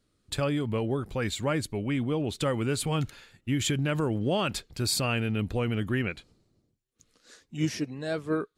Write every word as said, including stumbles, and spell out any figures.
tell you about workplace rights, but we will. We'll start with this one. You should never want to sign an employment agreement. You should never